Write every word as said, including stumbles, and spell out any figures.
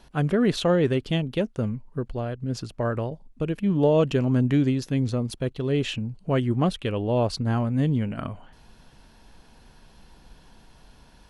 "I'm very sorry they can't get them," replied Missus Bardell, "but if you law gentlemen do these things on speculation, why you must get a loss now and then, you know."